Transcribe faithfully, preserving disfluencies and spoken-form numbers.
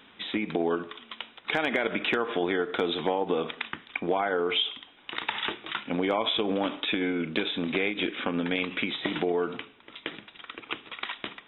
C board. Kind of got to be careful here because of all the wires, and we also want to disengage it from the main P C board.